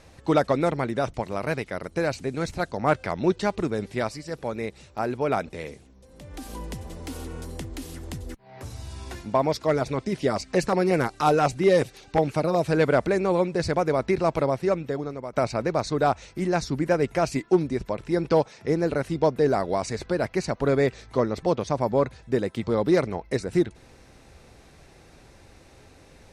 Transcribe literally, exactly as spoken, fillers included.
Circula con normalidad por la red de carreteras de nuestra comarca. Mucha prudencia si se pone al volante. Vamos con las noticias. Esta mañana a las diez, Ponferrada celebra pleno donde se va a debatir la aprobación de una nueva tasa de basura y la subida de casi un diez por ciento en el recibo del agua. Se espera que se apruebe con los votos a favor del equipo de gobierno, es decir,